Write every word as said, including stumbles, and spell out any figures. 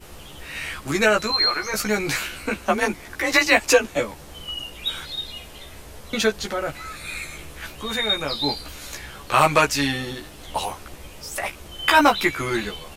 우리나라도 여름의 소년들 하면 꿰지지 않잖아요. 셔츠 바람 그거 생각나고 반바지 어, 새까맣게 그으려고